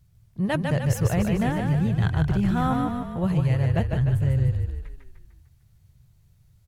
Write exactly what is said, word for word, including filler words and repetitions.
نبدأ بسؤالنا لنينا أبراهام وهي ربة منزل.